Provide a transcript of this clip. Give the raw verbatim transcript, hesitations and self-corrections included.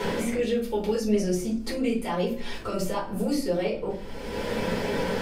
ce que je propose, mais aussi tous les tarifs. Comme ça, vous serez au